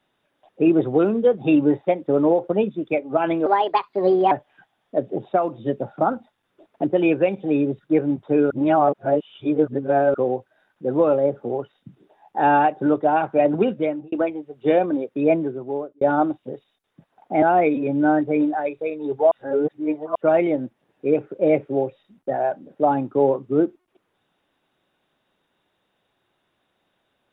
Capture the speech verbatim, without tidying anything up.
He was wounded. He was sent to an orphanage. He kept running away back to the, uh, the soldiers at the front until he eventually was given to the outpost, the Royal Air Force, uh, to look after. And with them, he went into Germany at the end of the war, at the armistice. And I, in nineteen eighteen, he was in the Australian Air, Air Force uh, Flying Corps group.